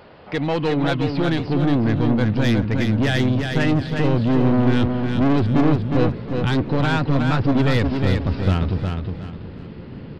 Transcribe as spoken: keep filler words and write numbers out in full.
che modo una visione comune, convergente, che dia il senso di, un, di uno sviluppo ancorato a basi diverse del passato.